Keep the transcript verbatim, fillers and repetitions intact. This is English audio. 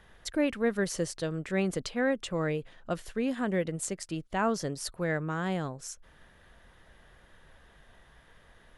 This great river system drains a territory of three hundred sixty thousand square miles.